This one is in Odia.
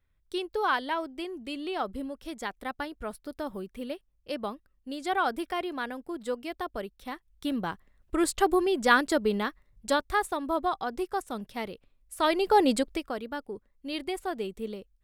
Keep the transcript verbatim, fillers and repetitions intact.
କିନ୍ତୁ ଆଲାଉଦ୍ଦିନ୍ ଦିଲ୍ଲୀ ଅଭିମୁଖେ ଯାତ୍ରା ପାଇଁ ପ୍ରସ୍ତୁତ ହୋଇଥିଲେ ଏବଂ ନିଜର ଅଧିକାରୀମାନଙ୍କୁ ଯୋଗ୍ୟତା ପରୀକ୍ଷା କିମ୍ବା ପୃଷ୍ଠଭୂମି ଯାଞ୍ଚ ବିନା ଯଥାସମ୍ଭବ ଅଧିକ ସଂଖ୍ୟାରେ ସୈନିକ ନିଯୁକ୍ତି କରିବାକୁ ନିର୍ଦ୍ଦେଶ ଦେଇଥିଲେ ।